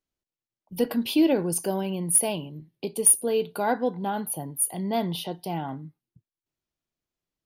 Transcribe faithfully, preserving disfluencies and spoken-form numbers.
The computer was going insane. It displayed garbled nonsense and then shut down.